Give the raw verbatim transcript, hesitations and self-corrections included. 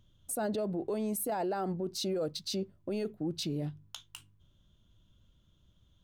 Obasanjo bụ onye isi ala mbụ chịrị ọchịchị onye kwuo uche ya.